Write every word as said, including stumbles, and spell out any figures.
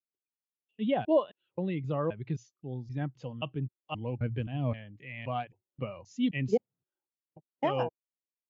Yeah, well, only Xaro because well, example up and low have been out and and but Bo see and yeah. So,